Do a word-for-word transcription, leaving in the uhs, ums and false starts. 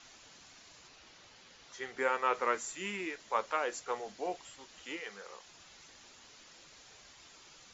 Чемпионат России по тайскому боксу Кемерово.